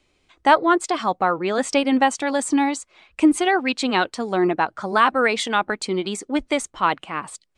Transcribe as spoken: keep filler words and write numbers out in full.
that wants to help our real estate investor listeners, consider reaching out to learn about collaboration opportunities with this podcast.